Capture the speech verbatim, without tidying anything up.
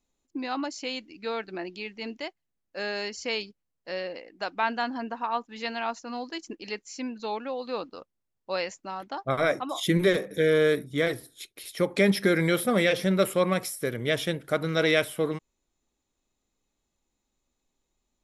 Bilmiyor ama şeyi gördüm hani girdiğimde e, şey e, da, benden hani daha alt bir jenerasyon olduğu için iletişim zorlu oluyordu o esnada. Ha, Ama şimdi e, ya, çok genç görünüyorsun ama yaşını da sormak isterim. Yaşın kadınlara yaş sorulmaz.